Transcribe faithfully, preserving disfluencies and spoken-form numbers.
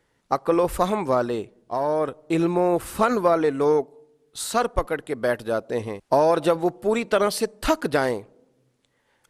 अक्ल फ़हम वाले और इल्मो फ़न वाले लोग सर पकड़ के बैठ जाते हैं, और जब वो पूरी तरह से थक जाएं